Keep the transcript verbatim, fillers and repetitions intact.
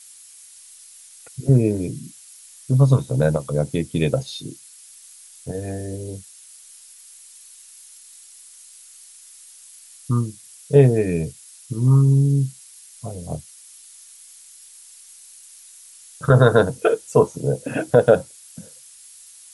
ええ、良さそうですよね。なんか夜景綺麗だし。ええ、うん。ええ、うーん。はいはい。そうですね。